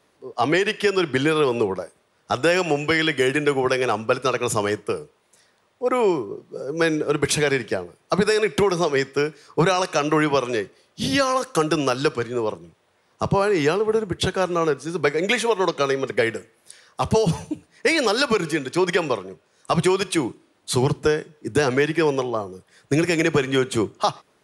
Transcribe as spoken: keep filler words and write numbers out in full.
അമേരിക്കയിൽ നിന്നൊരു ബില്യണർ വന്നു ഇവിടെ. അദ്ദേഹം മുംബൈയിൽ ഗൈഡിൻ്റെ കൂടെ ഇങ്ങനെ അമ്പലത്തിൽ നടക്കുന്ന സമയത്ത് ഒരു മീൻ ഒരു ഭിക്ഷക്കാരിയിരിക്കുകയാണ്. അപ്പോൾ ഇതങ്ങനെ ഇട്ടുകൊടുക്കുന്ന സമയത്ത് ഒരാളെ കണ്ടൊഴി പറഞ്ഞ് ഇയാളെ കണ്ട് നല്ല പരി എന്ന് പറഞ്ഞു. അപ്പോൾ ഇയാൾ ഇവിടെ ഒരു ഭിക്ഷക്കാരനാണ്, ഇംഗ്ലീഷ് പറഞ്ഞു കൊടുക്കുകയാണ് ഈ മറ്റേ ഗൈഡ്. അപ്പോൾ ഏയ് നല്ല പരിചയമുണ്ട് ചോദിക്കാൻ പറഞ്ഞു. അപ്പോൾ ചോദിച്ചു, സുഹൃത്തെ ഇത് അമേരിക്ക വന്നുള്ളതാണ്, നിങ്ങൾക്ക് എങ്ങനെ പരിചയം ചോദിച്ചു. ഹാ